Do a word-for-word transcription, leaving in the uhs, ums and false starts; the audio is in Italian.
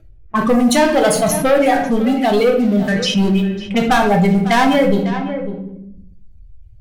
Ha cominciato la sua storia con Rita Levi Montalcini, che parla dell'Italia e del